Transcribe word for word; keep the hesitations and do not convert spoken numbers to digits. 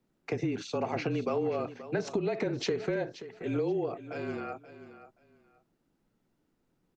كتير الصراحه، عشان يبقى هو الناس كلها كانت شايفاه اللي هو آه